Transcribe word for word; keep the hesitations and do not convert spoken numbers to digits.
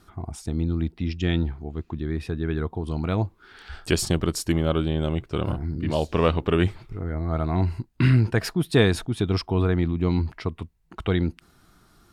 vlastne minulý týždeň vo veku deväťdesiatdeväť rokov zomrel. Tesne pred tými narodeninami, ktoré by mal prvého prvý prvého januára, no. Tak skúste, skúste trošku ozrejmiť ľuďom, čo to, ktorým